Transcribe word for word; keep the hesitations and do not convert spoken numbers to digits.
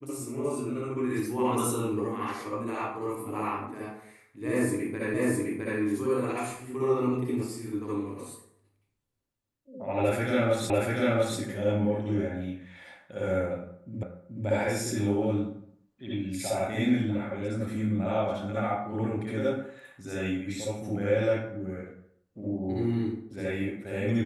بس مواظب ان انا كل اسبوع مثلا بروح مع الشباب نلعب كوره في ملعب بتاع. لازم يبقى لازم يبقى الاسبوع اللي ما العبش فيه كوره ده، انا ممكن نفسيتي تتدمر اصلا. على فكرة نفس على فكرة نفس الكلام برضو يعني. آه، ب- بحس اللي هو ال- الساعتين اللي احنا حجزنا فيهم الملعب عشان نلعب كورة وكده، زي بيصفوا بالك و... امم. وزي فاهمني